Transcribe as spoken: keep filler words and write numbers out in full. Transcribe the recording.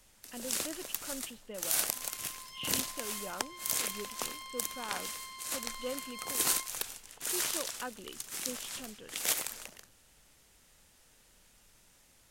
and as vivid contrasts there were. She so young, so beautiful, so proud, so disdainfully cool. He so ugly, so stunted.